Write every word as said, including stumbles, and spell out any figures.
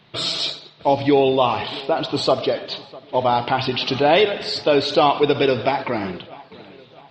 of your life. That's the subject of our passage today. Let's though start with a bit of background.